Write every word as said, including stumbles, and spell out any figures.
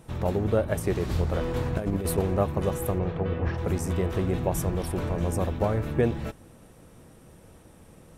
талуы да әсер етіп отыр. Әңгіме соңында Қазақстанның тұңғыш президенті елбасы Нұрсұлтан Назарбаев пен